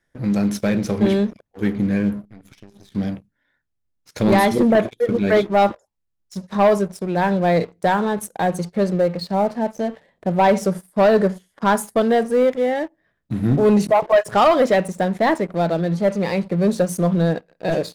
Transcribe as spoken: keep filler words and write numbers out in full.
Und dann zweitens auch nicht Mhm. originell. Verstehst du, was ich meine? Das kann man Ja, ich so finde, bei nicht Prison Break vergleichen. war die Pause zu lang, weil damals, als ich Prison Break geschaut hatte, da war ich so voll gefasst von der Serie Mhm. und ich war voll traurig, als ich dann fertig war damit. Ich hätte mir eigentlich gewünscht, dass es noch eine äh,